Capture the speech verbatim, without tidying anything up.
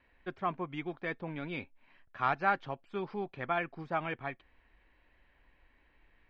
트럼프 미국 대통령이 가자 접수 후 개발 구상을 밝